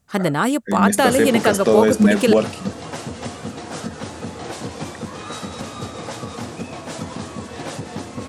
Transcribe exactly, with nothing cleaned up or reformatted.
அந்த நாய Nessas பார்த்தாலே எனக்கு épocas அங்க todo போக esse பிடிக்கல. networking.